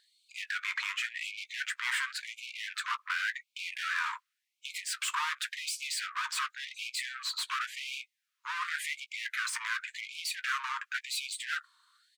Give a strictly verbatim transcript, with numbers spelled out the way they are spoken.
W P Engineering contributions and talkback, and uh, you can subscribe to Pasty Sunlights on iTunes, Spotify, or your favorite podcasting app. You can easily download episodes there.